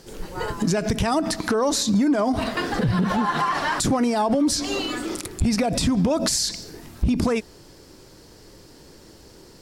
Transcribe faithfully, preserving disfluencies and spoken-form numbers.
Wow. Is that the count? Girls, you know. twenty albums. He's got two books. He played